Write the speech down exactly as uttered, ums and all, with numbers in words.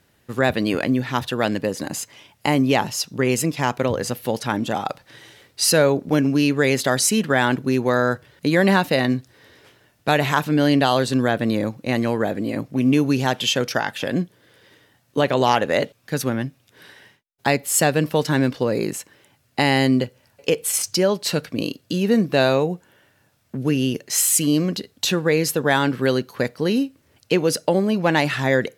of revenue and you have to run the business. And yes, raising capital is a full-time job. So when we raised our seed round, we were a year and a half in, about a half a million dollars in revenue, annual revenue. We knew we had to show traction, like a lot of it, because women. I had seven full-time employees. And it still took me, even though we seemed to raise the round really quickly, it was only when I hired